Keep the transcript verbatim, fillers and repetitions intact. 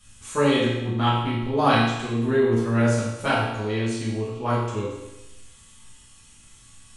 Afraid it would not be polite to agree with her as emphatically as he would have liked to have.